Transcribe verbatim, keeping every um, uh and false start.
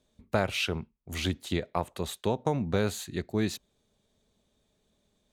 першим в житті автостопом без якоїсь